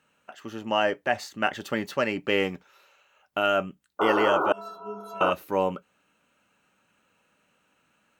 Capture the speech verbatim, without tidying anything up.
which was my best match of twenty twenty, being um, Ilya versus Walter from